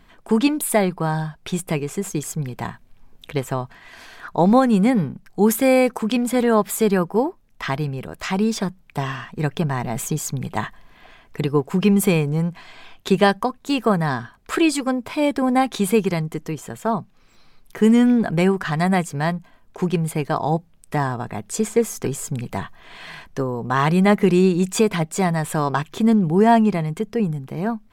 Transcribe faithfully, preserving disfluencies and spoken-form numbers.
구김살과 비슷하게 쓸 수 있습니다. 그래서 어머니는 옷의 구김새를 없애려고 다리미로 다리셨다 이렇게 말할 수 있습니다. 그리고 구김새에는 기가 꺾이거나 풀이 죽은 태도나 기색이라는 뜻도 있어서 그는 매우 가난하지만 구김새가 없다와 같이 쓸 수도 있습니다. 또 말이나 글이 이치에 닿지 않아서 막히는 모양이라는 뜻도 있는데요.